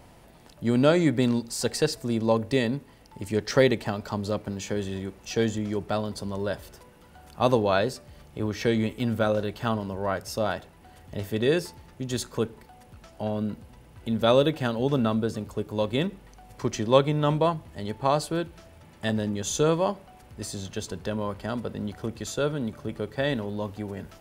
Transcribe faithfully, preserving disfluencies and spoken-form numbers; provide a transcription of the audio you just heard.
You'll know you've been successfully logged in if your trade account comes up and shows you, shows you your balance on the left. Otherwise, it will show you an invalid account on the right side. And if it is, you just click on invalid account, all the numbers, and click login. Put your login number and your password, and then your server. This is just a demo account, but then you click your server and you click OK, and it will log you in.